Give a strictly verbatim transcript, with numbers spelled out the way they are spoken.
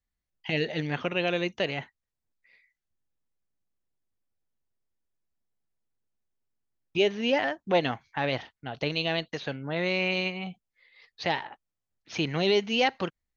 El, el mejor regalo de la historia. Diez días, bueno, a ver, no, técnicamente son nueve, o sea, sí, nueve días